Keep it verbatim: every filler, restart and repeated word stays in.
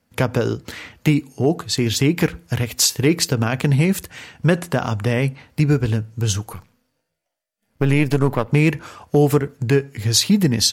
kapel, die ook zeer zeker rechtstreeks te maken heeft met de abdij die we willen bezoeken. We leerden ook wat meer over de geschiedenis